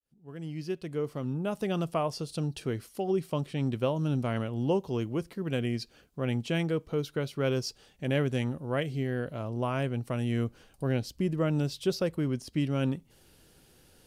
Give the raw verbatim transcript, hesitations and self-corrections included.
We're going to use it to go from nothing on the file system to a fully functioning development environment locally with Kubernetes, running Django, Postgres, Redis, and everything right here uh, live in front of you. We're going to speed run this just like we would speed run